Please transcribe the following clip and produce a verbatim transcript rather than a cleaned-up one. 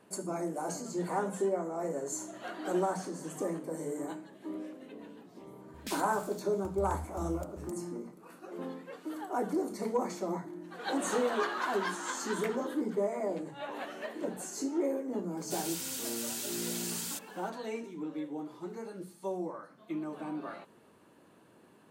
To my lashes, you can't see her eyes. The lashes is down to here. Half a ton of black all over it. I'd love to wash her and see her. I, she's a lovely girl, but she's ruining herself. That lady will be one hundred and four in November.